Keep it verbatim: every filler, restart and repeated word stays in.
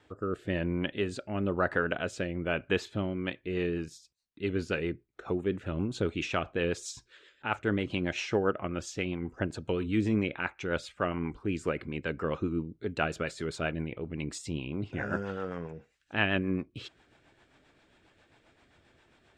Parker Finn is on the record as saying that this film is, it was a COVID film. So he shot this after making a short on the same principle, using the actress from Please Like Me, the girl who dies by suicide in the opening scene here. Oh. And he,